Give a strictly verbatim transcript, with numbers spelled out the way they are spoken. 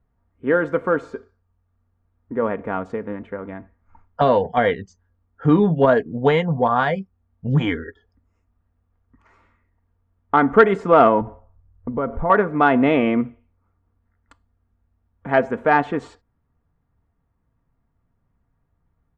Here's the first. Go ahead, Kyle. Say the intro again. Oh, all right. It's who, what, when, why, weird. I'm pretty slow, but part of my name has the fascist